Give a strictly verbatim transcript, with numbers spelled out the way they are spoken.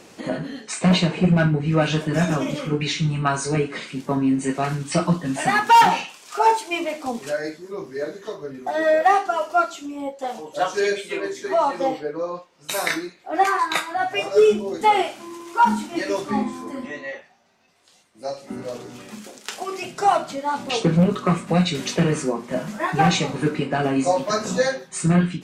Stasia firma mówiła, że ty Rafał ich lubisz i nie ma złej krwi pomiędzy wami. Co o tym sądzisz? Rafał, chodź mnie wykąp. Ja ich nie lubię, ja nikogo nie lubię. E, Rafał, chodź mnie ten. Znaczy, ja nie lubię, no z nami. Rafał, ty, chodź mnie wykąp. Nie, nie. Za to zrobić. Udy, chodź, Rafał. Sztywniutko wpłacił cztery złote. Jasiek wypiedala i zniknął. Smurfy